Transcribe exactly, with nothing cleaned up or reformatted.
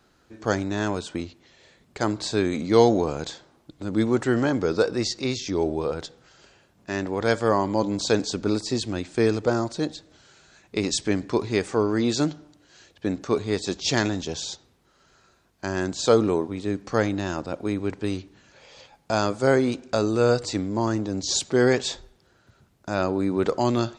Pray now as we come to your word, that we would remember that this is your word, and whatever our modern sensibilities may feel about it, it's been put here for a reason. It's been put here to challenge us. And so, Lord, we do pray now that we would be uh, very alert in mind and spirit. Uh, we would honour